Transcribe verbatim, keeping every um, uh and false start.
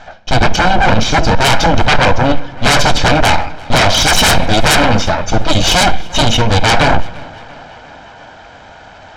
这个中共十九大政治报告中要求全党要实现伟大梦想，就必须进行伟大动作。